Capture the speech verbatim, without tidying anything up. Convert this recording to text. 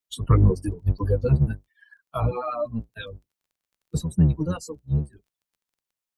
что прогноз сделал неблагодарно, а, собственно, никуда особо не идет.